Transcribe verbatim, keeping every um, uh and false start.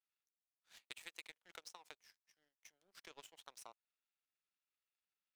Et tu fais tes calculs comme ça, en fait, tu, tu, tu bouges tes ressources comme ça.